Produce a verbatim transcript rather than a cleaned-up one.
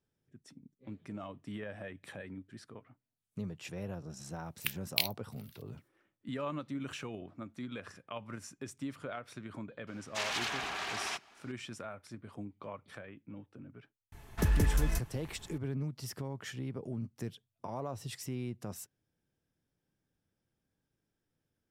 sind. Und genau die haben keinen Nutri-Score. Nicht schwer, dass es selbst schon ein A bekommt, oder? Ja, natürlich schon. Natürlich. Aber ein, ein Tiefkühlerbsli bekommt eben ein A über. Ein frisches Erbsli bekommt gar keine Noten über. Du hast kürzlich einen Text über einen Nutri-Score geschrieben und der Anlass war, dass